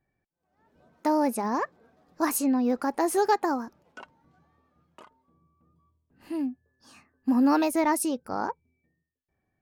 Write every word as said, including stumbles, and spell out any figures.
どうじゃわしの浴衣姿は。ふん、物珍しいか？